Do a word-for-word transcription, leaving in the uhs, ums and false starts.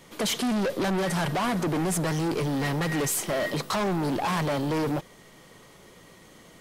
تشكيل لم يظهر بعد بالنسبة للمجلس القومي الأعلى